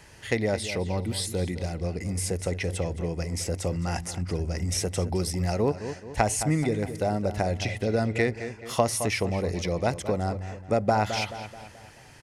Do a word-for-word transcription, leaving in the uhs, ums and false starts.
خیلی از شما دوست دارید در واقع این سه تا کتاب رو و این سه تا متن رو و این سه تا گزینه رو تصمیم گرفتم و ترجیح دادم که خواست شما رو اجابت کنم و بخش